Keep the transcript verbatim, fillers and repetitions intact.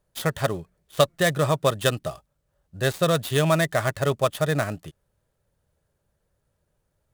ଠାରୁ ସତ୍ୟାଗ୍ରହ ପର୍ଯ୍ୟନ୍ତ ଦେଶର ଝିଅମାନେ କାହାଠାରୁ ପଛରେ ନାହାନ୍ତି ।